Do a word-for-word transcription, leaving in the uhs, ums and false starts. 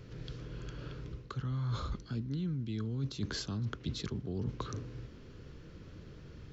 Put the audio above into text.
крах одним биотик санкт петербург